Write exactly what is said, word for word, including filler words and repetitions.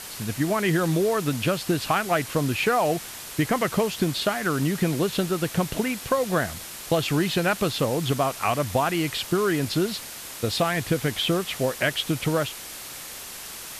If you want to hear more than just this highlight from the show, become a Coast Insider and you can listen to the complete program, plus recent episodes about out-of-body experiences, the scientific search for extraterrestrial